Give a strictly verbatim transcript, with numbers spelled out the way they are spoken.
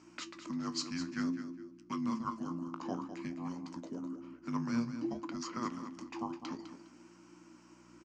The Nevsky again. Another armored car came around the corner, and a man poked his head out the turret telling.